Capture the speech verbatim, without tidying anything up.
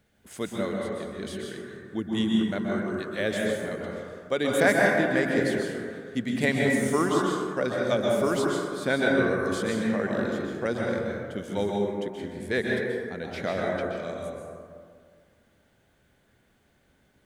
footnotes in history would be remembered as footnotes. But in fact, he did make history. He became the first president, uh, the first senator of the same party as his president to vote to convict on a charge of